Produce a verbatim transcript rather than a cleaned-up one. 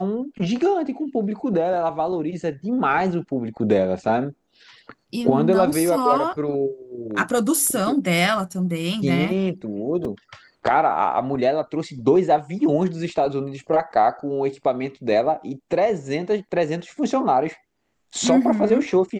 gigante com o público dela, ela valoriza demais o público dela, sabe? E Quando ela não veio agora só a pro, produção pro dela também, né? Sim, tudo. Cara, a, a mulher ela trouxe dois aviões dos Estados Unidos pra cá com o equipamento dela e trezentos, trezentos funcionários só pra fazer o Uhum. show.